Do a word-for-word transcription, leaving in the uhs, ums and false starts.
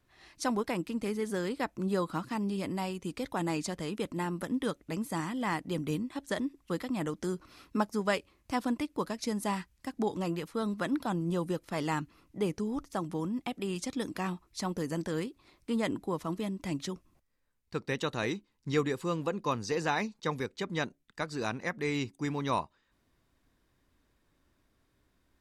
Trong bối cảnh kinh tế thế giới gặp nhiều khó khăn như hiện nay thì kết quả này cho thấy Việt Nam vẫn được đánh giá là điểm đến hấp dẫn với các nhà đầu tư. Mặc dù vậy, theo phân tích của các chuyên gia, các bộ ngành địa phương vẫn còn nhiều việc phải làm để thu hút dòng vốn ép đê i chất lượng cao trong thời gian tới. Ghi nhận của phóng viên Thành Trung. Thực tế cho thấy, nhiều địa phương vẫn còn dễ dãi trong việc chấp nhận các dự án ép đê i quy mô nhỏ.